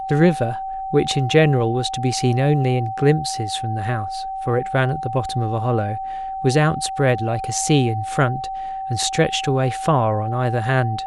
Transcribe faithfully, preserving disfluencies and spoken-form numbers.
The river, which in general was to be seen only in glimpses from the house, for it ran at the bottom of a hollow, was outspread like a sea in front, and stretched away far on either hand.